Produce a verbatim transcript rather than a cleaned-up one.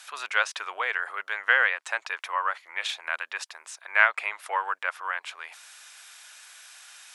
was addressed to the waiter, who had been very attentive to our recognition at a distance, and now came forward deferentially.